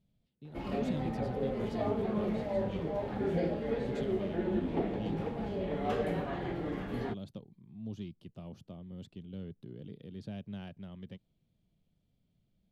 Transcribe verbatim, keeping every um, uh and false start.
Niin aika usein itse asiassa tekee sen. Sellaista musiikkitaustaa myöskin löytyy, eli, eli sä et näe, että nämä on miten